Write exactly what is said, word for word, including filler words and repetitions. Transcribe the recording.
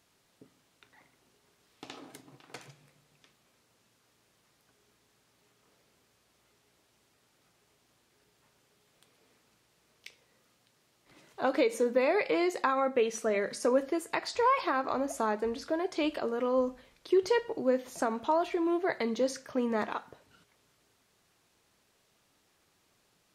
Okay, so there is our base layer. So with this extra I have on the sides, I'm just going to take a little Q-tip with some polish remover and just clean that up.